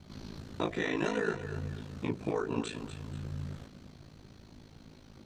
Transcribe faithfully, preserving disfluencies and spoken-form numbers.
Okay, another important